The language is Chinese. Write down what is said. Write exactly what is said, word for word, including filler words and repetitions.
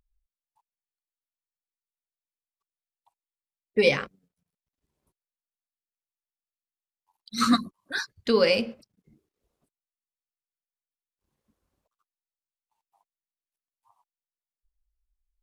对呀，对，